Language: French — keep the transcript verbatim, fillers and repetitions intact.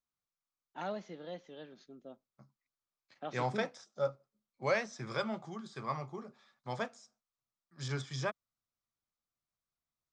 Ah ouais, c'est vrai, c'est vrai, je me souviens de ça. Alors Et c'est en cool. fait, heu, ouais, c'est vraiment cool, c'est vraiment cool. Mais en fait, je suis ja